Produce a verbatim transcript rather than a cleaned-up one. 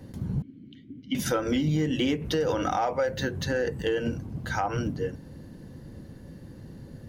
Die Familie lebte und arbeitete in Camden.